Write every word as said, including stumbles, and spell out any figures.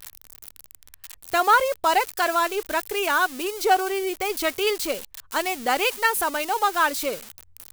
તમારી પરત કરવાની પ્રક્રિયા બિનજરૂરી રીતે જટિલ છે અને દરેકના સમયનો બગાડ છે.